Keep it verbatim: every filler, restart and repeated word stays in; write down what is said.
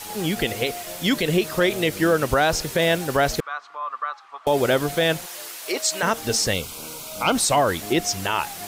You can hate you can hate Creighton if you're a Nebraska fan, Nebraska basketball, Nebraska football, whatever fan. It's not the same. I'm sorry, it's not.